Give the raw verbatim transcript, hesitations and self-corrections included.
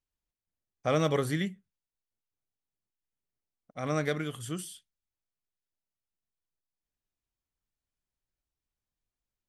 هل انا برازيلي؟ هل انا جابريل خصوص؟